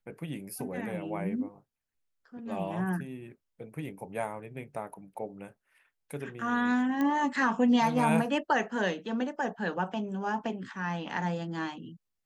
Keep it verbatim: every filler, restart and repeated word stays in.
เป็นผู้หญิงสคนไหนวยเลยอะวัยประมาณคนไหนเหรออ่ะที่เป็นผู้หญิงผมยาวนิดนึงตากลมๆนะก็จะมีอ่าค่ะคนเนี้ยใช่ไหมยังไม่ได้เปิดเผยยังไม่ได้เปิดเผยว่าเป็นว่าเป็นใครอะไรยังไง